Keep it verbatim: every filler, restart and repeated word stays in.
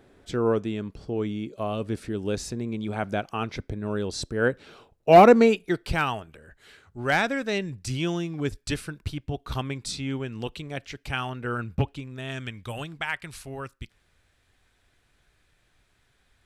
or the employee of, if you're listening and you have that entrepreneurial spirit, automate your calendar. Rather than dealing with different people coming to you and looking at your calendar and booking them and going back and forth.